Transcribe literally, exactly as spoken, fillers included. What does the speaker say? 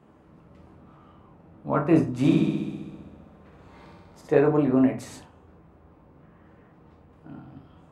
What is G? Stirrable units.